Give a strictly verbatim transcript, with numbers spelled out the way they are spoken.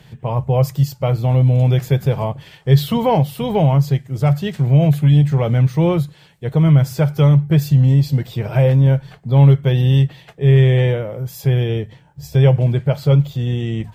par rapport à ce qui se passe dans le monde, et cetera. Et souvent, souvent, hein, ces articles vont souligner toujours la même chose. Il y a quand même un certain pessimisme qui règne dans le pays, et euh, c'est, c'est-à-dire bon des personnes qui